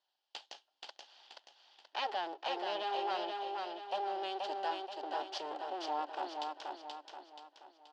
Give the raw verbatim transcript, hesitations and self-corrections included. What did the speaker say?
Aga m emere nwa m emume ncheta ụbọchị ụmụaka.